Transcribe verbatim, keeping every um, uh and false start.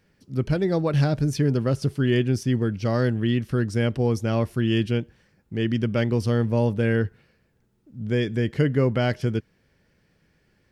Depending on what happens here in the rest of free agency, where Jarran Reed, for example, is now a free agent, maybe the Bengals are involved there. They they could go back to the